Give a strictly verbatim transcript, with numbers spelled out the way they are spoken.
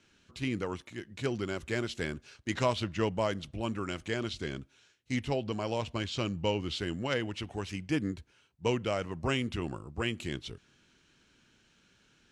that was k- killed in Afghanistan because of Joe Biden's blunder in Afghanistan. He told them, I lost my son, Bo, the same way, which, of course, he didn't. Bo died of a brain tumor, a brain cancer.